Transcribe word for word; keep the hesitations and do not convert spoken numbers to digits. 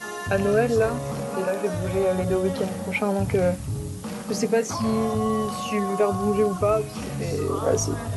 à Noël là. Et là, je vais bouger les deux week-ends prochains, donc euh, je sais pas si, si je vais faire bouger ou pas, parce que c'est, voilà, c'est